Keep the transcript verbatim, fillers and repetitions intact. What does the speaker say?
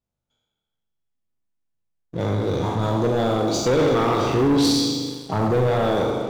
يعني احنا عندنا الاستاد، معانا فلوس، عندنا